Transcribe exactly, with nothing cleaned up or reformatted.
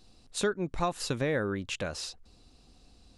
Certain puffs of air reached us.